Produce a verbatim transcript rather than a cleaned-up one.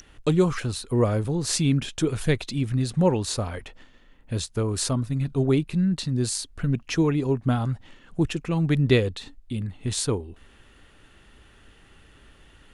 Alyosha's arrival seemed to affect even his moral side, as though something had awakened in this prematurely old man which had long been dead in his soul.